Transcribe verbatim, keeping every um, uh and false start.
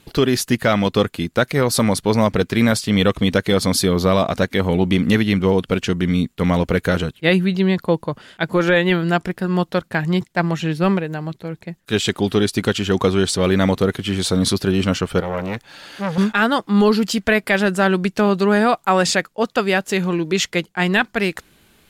turistika, motorky. Takého som ho spoznal pred trinástimi rokmi, takého som si ho vzala a takého ľúbim. Nevidím dôvod, prečo by mi to malo prekážať. Ja ich vidím niekoľko. Akože, neviem, napríklad motorka, hneď tam môžeš zomrieť na motorke. Ešte kulturistika, čiže ukazuješ svaly na motorke, čiže sa nesústredíš na šoferovanie. Uh-huh. Áno, môžu ti prekážať záľuby toho druhého, ale však o to viacej ho ľúbiš, keď aj napriek